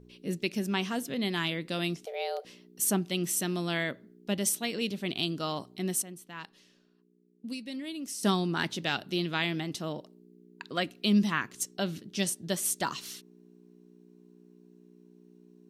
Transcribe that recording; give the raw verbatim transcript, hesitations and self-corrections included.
is because my husband and I are going through something similar, but a slightly different angle, in the sense that we've been reading so much about the environmental like impact of just the stuff.